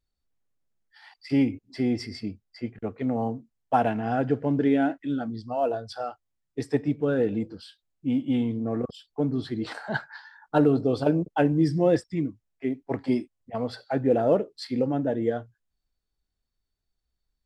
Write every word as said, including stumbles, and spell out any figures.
Sí, sí, sí, sí, sí, creo que no, para nada yo pondría en la misma balanza este tipo de delitos y, y no los conduciría a los dos al, al mismo destino, que, porque, digamos, al violador sí lo mandaría